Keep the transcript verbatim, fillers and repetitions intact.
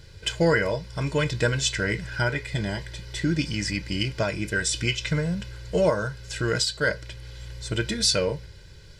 tutorial, I'm going to demonstrate how to connect to the E Z B by either a speech command or through a script. So to do so,